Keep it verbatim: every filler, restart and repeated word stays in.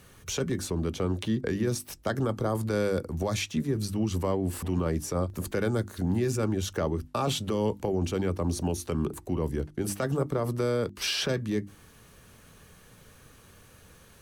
Przebieg Sądeczanki jest tak naprawdę właściwie wzdłuż wałów Dunajca, w terenach niezamieszkałych, aż do połączenia tam z mostem w Kurowie. Więc tak naprawdę przebieg